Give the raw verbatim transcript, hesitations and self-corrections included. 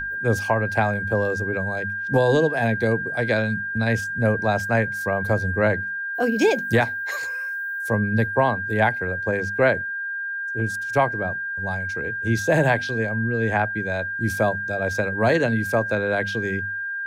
those hard Italian pillows that we don't like. Well, a little anecdote. I got a nice note last night from cousin Greg. Oh, you did? Yeah. From Nick Braun, the actor that plays Greg, who's talked about The Lion Tree. He said, actually, I'm really happy that you felt that I said it right and you felt that it actually